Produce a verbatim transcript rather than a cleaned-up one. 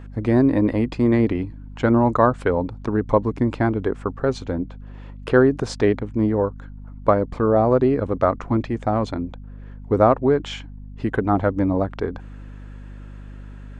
Again in eighteen eighty, General Garfield, the Republican candidate for president, carried the state of New York by a plurality of about twenty thousand, without which he could not have been elected.